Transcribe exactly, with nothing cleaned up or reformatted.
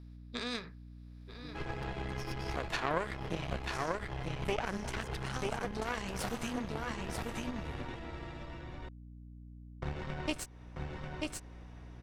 Mm-mm. Mm-mm. A power? Yeah. A power? Yeah. The untapped power. The unlies within lies within you. It's... It's...